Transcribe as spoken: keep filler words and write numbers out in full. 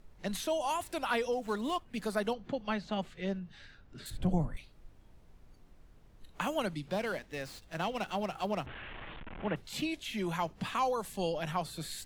And so often I overlook because I don't put myself in the story. I want to be better at this, and I want to I want to I want to I want to teach you how powerful and how sustainable